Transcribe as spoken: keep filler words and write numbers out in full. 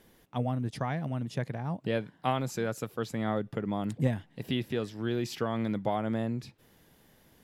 I want him to try it. I want him to check it out. Yeah, honestly, that's the first thing I would put him on. Yeah. If he feels really strong in the bottom end,